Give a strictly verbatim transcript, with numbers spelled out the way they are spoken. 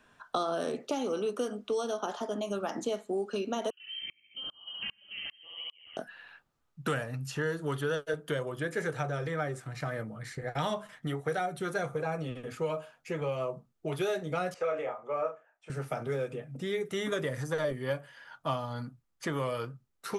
呃，占有率更多的话，它的那个软件服务可以卖的。对，其实我觉得，对，我觉得这是它的另外一层商业模式。然后你回答，就再回答你说这个，我觉得你刚才提了两个就是反对的点。第一，第一个点是在于，嗯、这个出